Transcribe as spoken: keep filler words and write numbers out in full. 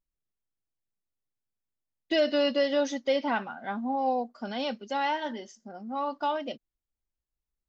对对对，就是 data 嘛，然后可能也不叫 analyst，可能稍微高一点。